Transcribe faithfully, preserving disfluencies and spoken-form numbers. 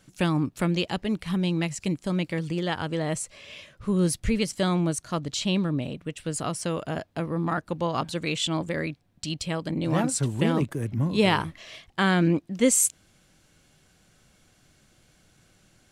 film from the up-and-coming Mexican filmmaker Lila Aviles, whose previous film was called The Chambermaid, which was also a, a remarkable, observational, very detailed and nuanced That's a film. Really good movie. Yeah. Um, this